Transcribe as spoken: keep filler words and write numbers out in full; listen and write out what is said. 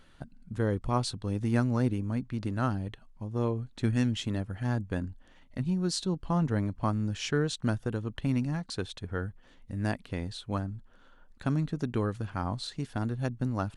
Very possibly the young lady might be denied, although to him she never had been, and he was still pondering upon the surest method of obtaining access to her in that case when, coming to the door of the house, he found it had been left